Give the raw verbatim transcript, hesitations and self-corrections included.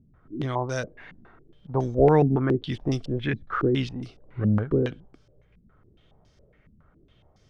you know, that the world will make you think you're just crazy. Right. But